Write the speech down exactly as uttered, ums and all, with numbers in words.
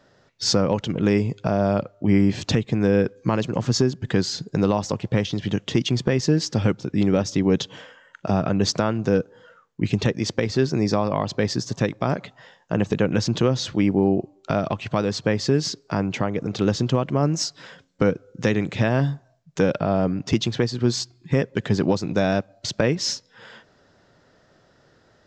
So ultimately, uh, we've taken the management offices, because in the last occupations we took teaching spaces, to hope that the university would uh, understand that we can take these spaces and these are our spaces to take back. And if they don't listen to us, we will uh, occupy those spaces and try and get them to listen to our demands. But they didn't care that um, teaching spaces was hit because it wasn't their space.